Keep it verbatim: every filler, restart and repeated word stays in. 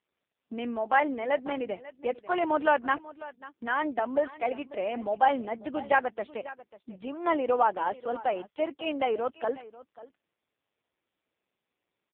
ನಿಮ್ ಮೊಬೈಲ್ ನೆಲದ ಮೇಲಿದೆ, ಎತ್ಕೊಳ್ಳಿ ಮೊದಲು ಅದನ್ನ. ನಾನ್ ಡಂಬಲ್ಸ್ ಕೆಳಗಿಟ್ರೆ ಮೊಬೈಲ್ ನಜ್ಜುಗುಜ್ಜಾಗತ್ತಷ್ಟೇ. ಜಿಮ್ ನಲ್ಲಿ ಇರುವಾಗ ಸ್ವಲ್ಪ ಎಚ್ಚರಿಕೆಯಿಂದ ಇರೋದ್ ಕಲ್